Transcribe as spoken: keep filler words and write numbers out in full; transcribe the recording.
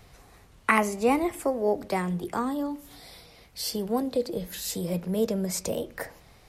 As Jennifer walked down the aisle, she wondered if she had made a mistake.